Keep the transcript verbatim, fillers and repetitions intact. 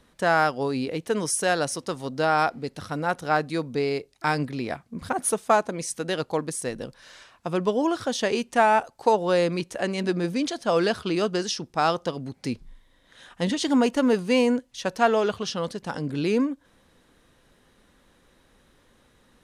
אתה, רועי, היית נוסע לעשות עבודה בתחנת רדיו באנגליה. מבחינת שפה אתה מסתדר, הכל בסדר. אבל ברור לך שהיית קורא, מתעניין, ומבין שאתה הולך להיות באיזשהו פער תרבותי. אני חושבת שגם היית מבין שאתה לא הולך לשנות את האנגלים,